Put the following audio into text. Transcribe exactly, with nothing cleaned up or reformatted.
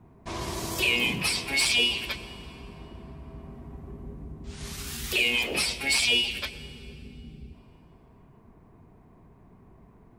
Units received. Units received.